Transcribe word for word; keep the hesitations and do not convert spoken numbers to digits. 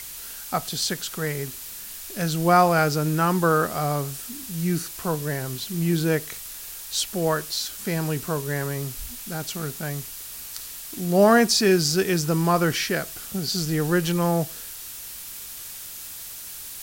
up to sixth grade, as well as a number of youth programs, music, sports, family programming, that sort of thing. Lawrence is is the mothership. This is the original